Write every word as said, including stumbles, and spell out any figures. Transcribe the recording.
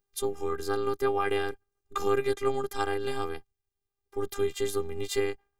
चौहड जाल्लो त्या वाड्यार घर घेतलो म्हूण थारायल्लें हावें, पूण थंयचे जमनीचे